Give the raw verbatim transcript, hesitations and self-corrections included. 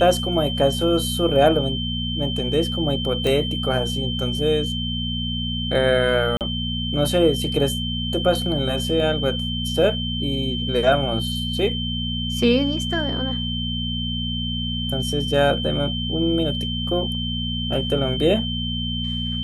preguntas como de casos surreales, ¿me, me entendés? Como hipotéticos, así. Entonces, eh, no sé, si quieres te paso el enlace al WhatsApp y le damos, ¿sí? Sí, listo, de una. Entonces ya dame un minutico, ahí te lo envié.